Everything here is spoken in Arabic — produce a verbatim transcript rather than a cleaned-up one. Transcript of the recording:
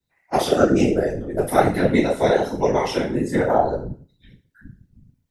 عشان ايه بقى؟ بيدفع لي كان بيدفع لي اخر مره عشرة جنيه زياده على